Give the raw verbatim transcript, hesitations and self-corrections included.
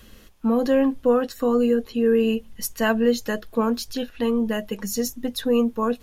Modern portfolio theory established that quantitative link that exists between portfolios